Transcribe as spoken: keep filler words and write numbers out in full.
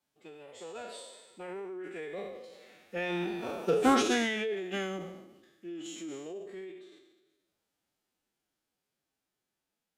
So that's my rotary table. And the first thing you need to do is to locate